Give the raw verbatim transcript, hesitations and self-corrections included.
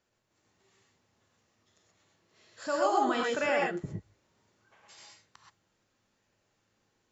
Hello, my friend.